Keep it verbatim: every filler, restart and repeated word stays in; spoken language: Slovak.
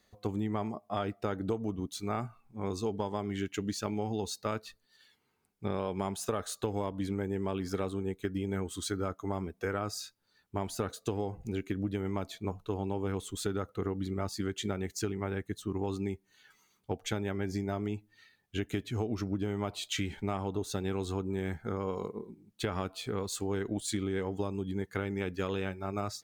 to vnímam aj tak do budúcna s obavami, že čo by sa mohlo stať. Mám strach z toho, aby sme nemali zrazu niekedy iného suseda, ako máme teraz. Mám strach z toho, že keď budeme mať no, toho nového suseda, ktorého by sme asi väčšina nechceli mať, aj keď sú rôzni občania medzi nami, že keď ho už budeme mať, či náhodou sa nerozhodne uh, ťahať uh, svoje úsilie, ovládnuť iné krajiny aj ďalej aj na nás,